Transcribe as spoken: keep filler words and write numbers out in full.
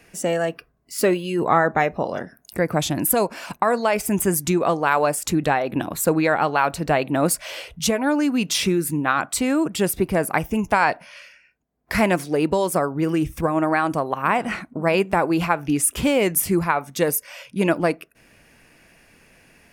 Say like, so you are bipolar. Great question. So our licenses do allow us to diagnose. So we are allowed to diagnose. Generally, we choose not to, just because I think that kind of labels are really thrown around a lot, right? That we have these kids who have just, you know, like